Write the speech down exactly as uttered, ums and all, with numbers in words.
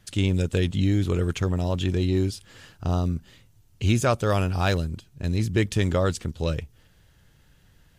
scheme that they use, whatever terminology they use. Um, he's out there on an island, and these Big Ten guards can play.